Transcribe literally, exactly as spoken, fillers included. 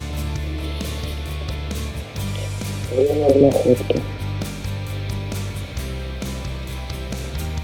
Время находки.